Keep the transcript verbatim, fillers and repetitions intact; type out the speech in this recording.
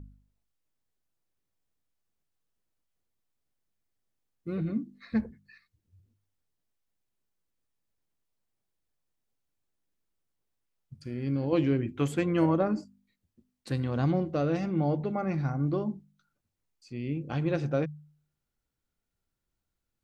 Ujú. Sí, no, yo he visto señoras, señoras montadas en moto manejando. Sí, ay, mira, se está, des-